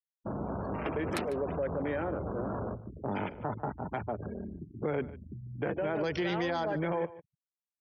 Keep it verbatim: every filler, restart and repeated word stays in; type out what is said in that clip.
Basically looks like a Miata. Huh? But that's not like any Miata, no. Like